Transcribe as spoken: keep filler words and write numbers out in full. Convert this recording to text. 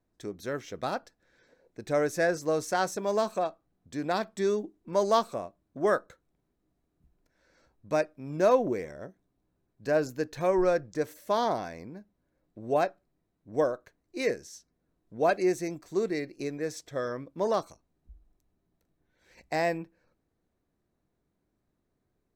to observe Shabbat, the Torah says, Lo sasim malacha, do not do malacha, work. But nowhere does the Torah define what work is, what is included in this term malacha. And